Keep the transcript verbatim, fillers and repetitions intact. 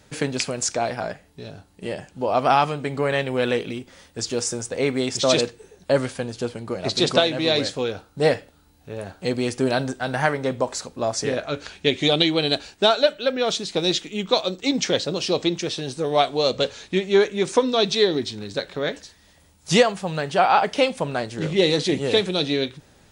Everything just went sky high. Yeah. Yeah. But I've, I haven't been going anywhere lately. It's just since the A B A started, just, everything has just been going. It's been just going A B As everywhere. For you. Yeah. Yeah. A B A's doing, and, and the Haringey Box Cup last year. Yeah, uh, yeah. I know you went in there. Now, let, let me ask you this, Kevin. You've got an interest. I'm not sure if interest is the right word, but you, you're, you're from Nigeria originally, is that correct? Yeah, I'm from Nigeria. I, I came from Nigeria. Yeah, yes, you yeah. came from Nigeria.